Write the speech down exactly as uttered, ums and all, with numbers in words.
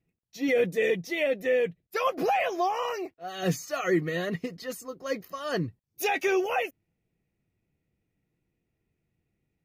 Geodude, Geodude, don't play along! Uh, sorry, man. It just looked like fun. Deku, why?